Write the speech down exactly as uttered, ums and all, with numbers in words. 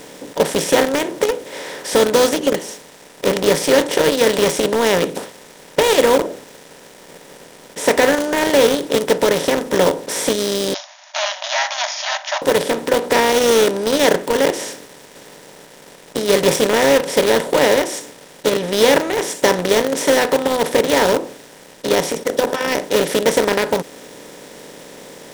oficialmente son dos días, el dieciocho y el diecinueve, pero sacaron una ley en que, por ejemplo, si el día dieciocho, por ejemplo, cae miércoles y el diecinueve sería el jueves, el viernes también se da como feriado y así se toma el fin de semana completo.